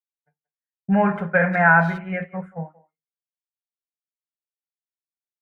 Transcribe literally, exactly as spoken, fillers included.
molto permeabili e profondi.